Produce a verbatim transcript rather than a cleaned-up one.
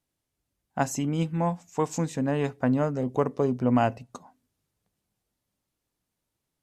Asimismo, fue funcionario español del cuerpo diplomático.